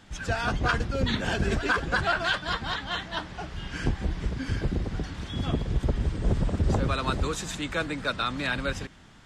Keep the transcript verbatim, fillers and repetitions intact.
పడుతున్నది. సో ఇవాళ మా దోస్త్ శ్రీకాంత్ ఇంకా దామ్ని యానివర్సరీ